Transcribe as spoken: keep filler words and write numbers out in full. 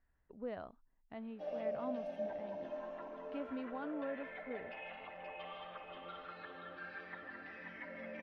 "Will," and he flared almost into anger, "give me one word of proof."